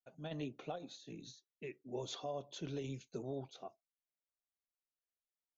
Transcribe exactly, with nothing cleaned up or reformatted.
At many places it was hard to leave the water.